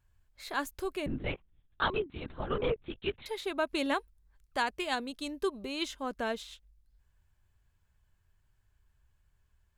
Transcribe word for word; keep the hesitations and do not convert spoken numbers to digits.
স্বাস্থ্যকেন্দ্রে আমি যে ধরনের চিকিৎসা সেবা পেলাম তাতে আমি কিন্তু বেশ হতাশ।